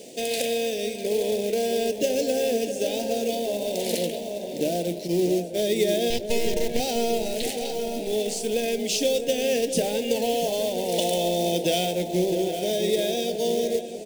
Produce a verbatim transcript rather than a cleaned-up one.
ای نور دل زهرا در کوفه غربت مسلم شده تنها در کوفه